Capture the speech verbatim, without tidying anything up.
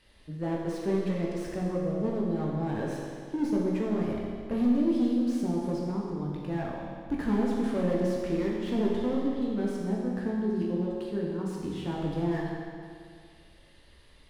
That the stranger had discovered where Little Nell was, he was overjoyed, but he knew he himself was not the one to go, because before they disappeared, she had told him he must never come to the old curiosity shop again.